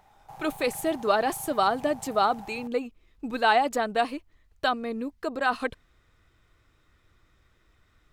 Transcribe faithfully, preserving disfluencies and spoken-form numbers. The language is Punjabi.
ਪ੍ਰੋਫੈਸਰ ਦੁਆਰਾ ਸਵਾਲ ਦਾ ਜਵਾਬ ਦੇਣ ਲਈ ਬੁਲਾਇਆ ਜਾਂਦਾ ਹੈ ਤਾਂ ਮੈਨੂੰ ਘਬਰਾਹਟ